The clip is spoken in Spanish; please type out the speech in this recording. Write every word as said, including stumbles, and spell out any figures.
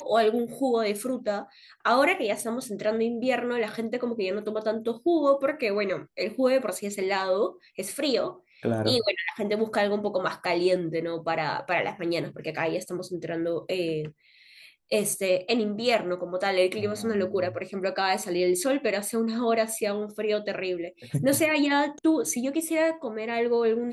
o algún jugo de fruta. Ahora que ya estamos entrando en invierno, la gente como que ya no toma tanto jugo porque, bueno, el jugo de por sí es helado, es frío, y Claro. bueno, la gente busca algo un poco más caliente, ¿no? Para, para las mañanas, porque acá ya estamos entrando eh, este, en invierno como tal, el clima es una locura. Por ejemplo, acaba de salir el sol, pero hace unas horas hacía un frío terrible. No sé, allá tú, si yo quisiera comer algo, algún